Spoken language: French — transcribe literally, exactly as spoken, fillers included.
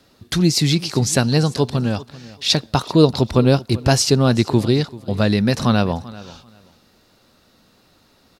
tous les sujets qui concernent les entrepreneurs. Chaque parcours d'entrepreneur est passionnant à découvrir, on va les mettre en avant.